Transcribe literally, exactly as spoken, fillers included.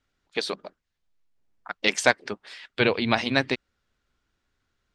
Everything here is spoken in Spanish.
Que eso, exacto. Pero imagínate